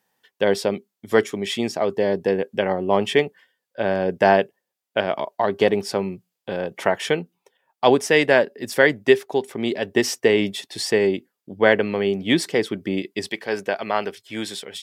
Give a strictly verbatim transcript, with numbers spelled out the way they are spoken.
there are some virtual machines out there that that are launching uh, that uh, are getting some uh, traction. I would say that it's very difficult for me at this stage to say where the main use case would be, is because the amount of users are